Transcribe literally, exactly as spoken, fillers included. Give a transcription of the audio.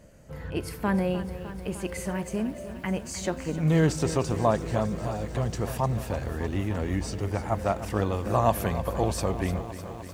It's funny, it's exciting, and it's shocking. Nearest to sort of like um, uh, going to a fun fair, really. You know, you sort of have that thrill of laughing, but also being